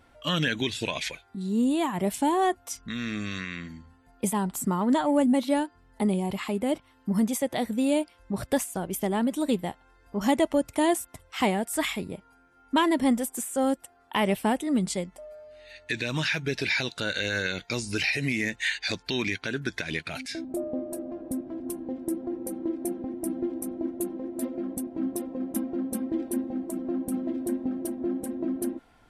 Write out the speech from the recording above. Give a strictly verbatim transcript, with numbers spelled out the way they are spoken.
أنا أقول خرافة. يي عرفات. مم. إذا عم تسمعونا أول مرة، أنا ياري حيدر، مهندسة أغذية مختصة بسلامة الغذاء، وهذا بودكاست حياة صحية. معنا بهندسة الصوت عرفات المنشد. إذا ما حبيت الحلقة قصد الحمية حطوا لي قلب بالتعليقات.